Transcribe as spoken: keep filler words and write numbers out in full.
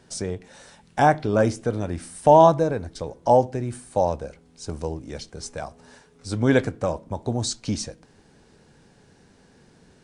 Sê, ek luister na die Vader en ek sal altyd die Vader se wil eerste stel. Dit is 'n moeilike taak, maar kom ons kies dit.